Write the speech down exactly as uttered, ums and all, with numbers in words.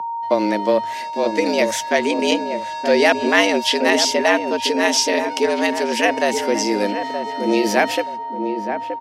konne, bo po tym jak spalili, to ja mając trzynaście lat, po trzynaście kilometrów żebrać chodziłem. Mi zawsze, mi zawsze